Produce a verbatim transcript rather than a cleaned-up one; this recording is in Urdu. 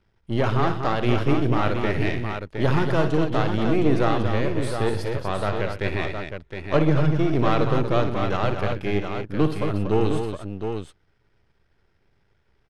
یہاں تاریخی عمارتیں ہیں، یہاں کا جو تعلیمی نظام ہے اس سے استفادہ کرتے ہیں اور یہاں کی عمارتوں کا دیدار کر کے لطف اندوز